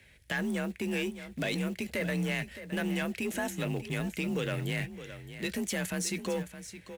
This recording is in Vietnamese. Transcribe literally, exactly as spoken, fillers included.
tám nhóm tiếng Ý, bảy nhóm tiếng Tây Ban Nha, năm nhóm tiếng Pháp và một nhóm tiếng Bồ Đào Nha. Đức Thánh Cha Francisco